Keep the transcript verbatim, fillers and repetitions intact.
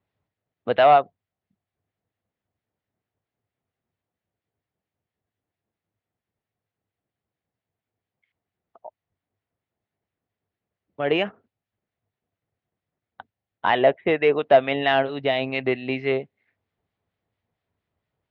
बताओ आप। बढ़िया। अलग से देखो, तमिलनाडु जाएंगे दिल्ली से।